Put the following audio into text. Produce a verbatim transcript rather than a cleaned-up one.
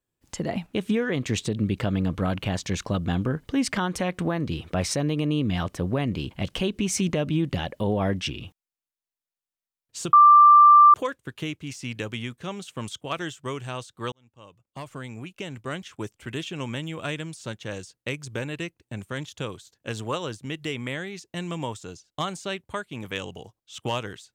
today. If you're interested in becoming a Broadcasters Club member, please contact Wendy by sending an email to wendy at k p c w dot org. Support for K P C W comes from Squatters Roadhouse Grill and Pub, offering weekend brunch with traditional menu items such as Eggs Benedict and French toast, as well as midday Marys and mimosas. On-site parking available. Squatters.